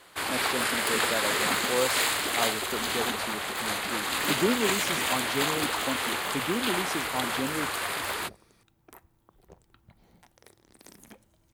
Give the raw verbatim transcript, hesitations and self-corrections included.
Next gen's going to break that open for us. Uh, we'll start to get into it coming through. The game releases on January twentieth. The game releases on January